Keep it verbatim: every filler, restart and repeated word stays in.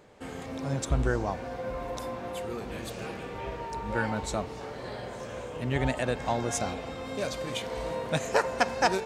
I think it's going very well. It's really nice building. Very much so. And you're going to edit all this out. Yes, pretty sure.